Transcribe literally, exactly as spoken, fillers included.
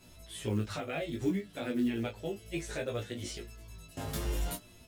sur le travail voulu par Emmanuel Macron, extrait dans votre édition.